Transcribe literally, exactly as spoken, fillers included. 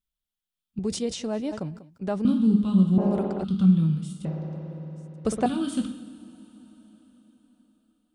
Будь я человеком, давно бы упала в обморок от утомленности. Постаралась от...